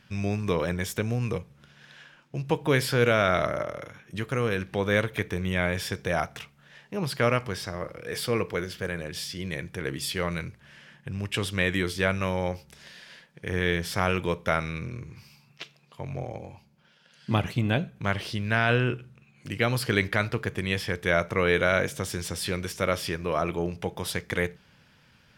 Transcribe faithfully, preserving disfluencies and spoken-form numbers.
mundo, en este mundo. Un poco eso era, yo creo, el poder que tenía ese teatro. Digamos que ahora pues eso lo puedes ver en el cine, en televisión, en, en muchos medios. Ya no eh, es algo tan como... ¿Marginal? Marginal. Digamos que el encanto que tenía ese teatro era esta sensación de estar haciendo algo un poco secreto.